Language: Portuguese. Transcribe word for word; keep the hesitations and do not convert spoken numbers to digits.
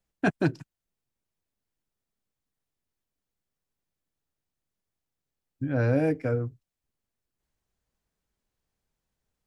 É, cara.